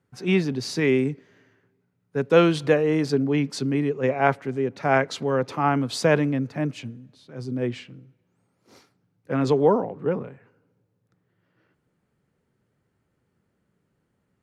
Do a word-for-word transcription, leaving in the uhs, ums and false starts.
It's easy to see that those days and weeks immediately after the attacks were a time of setting intentions as a nation and as a world, really.